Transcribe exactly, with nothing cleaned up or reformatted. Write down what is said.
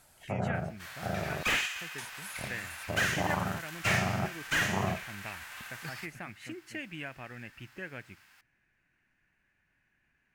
길지 않습니까? 팔 센티미터? 네. 신뢰한 사람은 절대로 들지 못한다. 그러니까 사실상 신체 비하 발언에 빗대가지고